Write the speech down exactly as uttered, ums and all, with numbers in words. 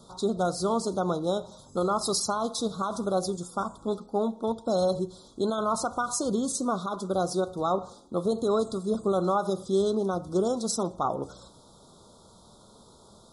a partir das onze da manhã, no nosso site rádio brasil de fato ponto com ponto b r e na nossa parceiríssima Rádio Brasil Atual, noventa e oito vírgula nove F M, na Grande São Paulo.